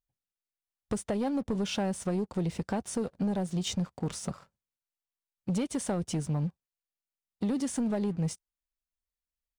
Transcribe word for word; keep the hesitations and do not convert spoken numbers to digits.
постоянно повышая свою квалификацию на различных курсах. Дети с аутизмом, люди с инвалидностью,